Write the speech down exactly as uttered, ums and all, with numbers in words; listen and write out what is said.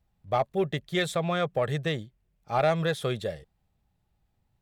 ବାପୁ ଟିକିଏ ସମୟ ପଢ଼ିଦେଇ, ଆରାମ୍‌ରେ ଶୋଇଯାଏ ।